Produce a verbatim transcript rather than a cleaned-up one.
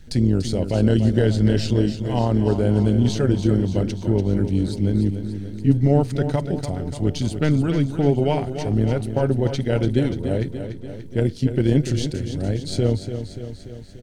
yourself. I know you guys initially on were then, and then you started doing a bunch of cool interviews, and then you've, you've morphed a couple times, which has been really cool to watch. I mean, that's part of what you got to do, right? You got to keep it interesting, right? So